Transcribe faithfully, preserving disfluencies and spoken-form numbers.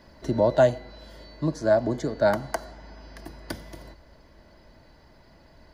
thì bó tay mức giá bốn triệu tám.